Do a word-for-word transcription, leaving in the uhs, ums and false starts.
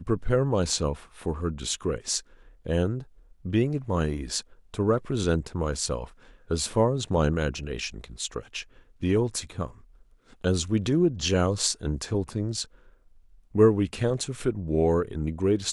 to prepare myself for her disgrace, and, being at my ease, to represent to myself, as far as my imagination can stretch, the ill to come, as we do at jousts and tiltings, where we counterfeit war in the greatest